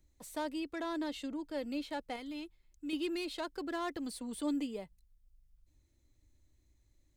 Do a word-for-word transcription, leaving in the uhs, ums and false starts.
क्लासा गी पढ़ाना शुरू करने शा पैह्लें मिगी म्हेशा घबराट मसूस होंदी ऐ।